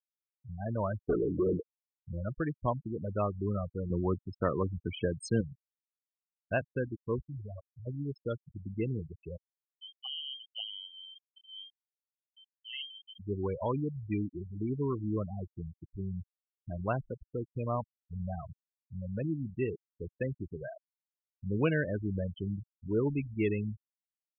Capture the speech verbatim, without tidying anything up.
I know I certainly would. And I'm pretty pumped to get my dog Boone out there in the woods to start looking for sheds soon. That said, to close things out, as we discussed at the beginning of the show, giveaway, all you have to do is leave a review on iTunes between the time last episode came out and now. And many of you did, so thank you for that. And the winner, as we mentioned, will be getting